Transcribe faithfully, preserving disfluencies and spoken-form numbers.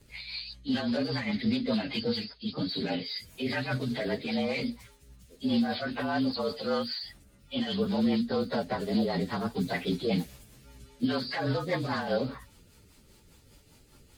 Y no todos los agentes diplomáticos y consulares. Esa facultad la tiene él. Y nos faltaba a nosotros en algún momento tratar de negar esa facultad que él tiene. Los cargos de embajador